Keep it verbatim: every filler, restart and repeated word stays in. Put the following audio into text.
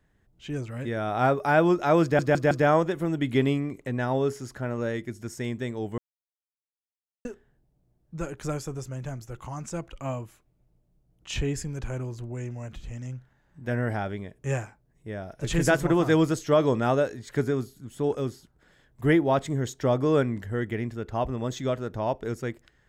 She is, right? Yeah, I I was I was down, down, down with it from the beginning, and now this is kind of like it's the same thing over. Because I've said this many times, the concept of chasing the title is way more entertaining than her having it. Yeah, yeah, because that's what it was. Fun. It was a struggle. Now that because it was so it was great watching her struggle and her getting to the top, and then once she got to the top, it was like